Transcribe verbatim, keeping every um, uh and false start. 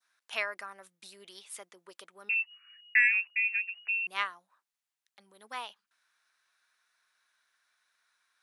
"Paragon of beauty," said the wicked woman. "Now," and went away.